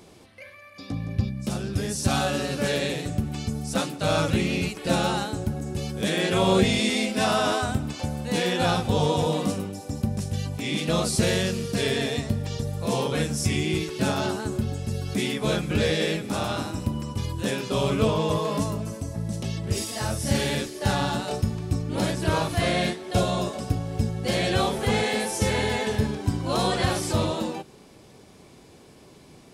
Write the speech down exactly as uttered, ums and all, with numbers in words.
Salve, salve, Santa Rita, heroína del amor, inocente, jovencita, vivo emblema del dolor. Rita, acepta nuestro afecto, te lo ofrece el corazón.